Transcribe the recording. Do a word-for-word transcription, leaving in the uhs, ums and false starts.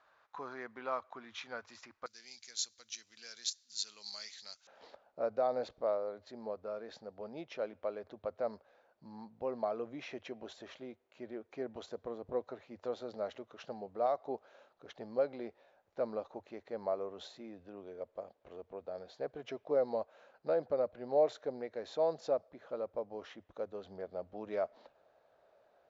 ko je bila količina tistih padavin, ker so pač že bile res zelo majhna. Danes pa recimo, da res ne bo nič ali pa le tu pa tam bolj malo više, če boste šli, kjer, kjer boste pravzaprav kar hitro se znašli v kakšnem oblaku, v kakšni megli, tam lahko kje kaj malo rosi, drugega pa pravzaprav danes ne pričakujemo. No in pa na Primorskem nekaj sonca, pihala pa bo šibka do zmerna burja.